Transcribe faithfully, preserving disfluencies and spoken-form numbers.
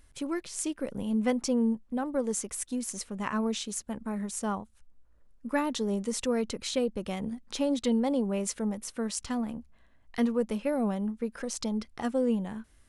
She worked secretly, inventing numberless excuses for the hours she spent by herself. Gradually, the story took shape again, changed in many ways from its first telling, and with the heroine rechristened Evelina.